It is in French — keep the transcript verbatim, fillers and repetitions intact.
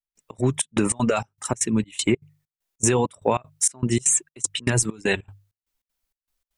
Route de Vendat, tracé modifié, zéro trois, cent dix Espinasse-Vozelle.